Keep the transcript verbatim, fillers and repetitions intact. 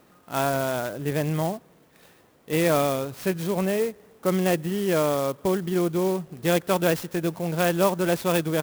à l'événement. Et euh, cette journée, comme l'a dit euh, Paul Bilodeau, directeur de la Cité de Congrès, lors de la soirée d'ouverture,